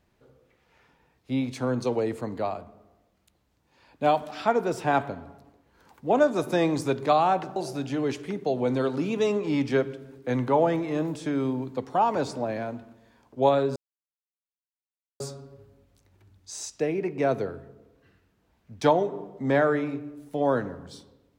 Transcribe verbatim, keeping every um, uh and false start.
He turns away from God. Now, how did this happen? One of the things that God tells the Jewish people when they're leaving Egypt and going into the Promised Land was, stay together. Don't marry foreigners.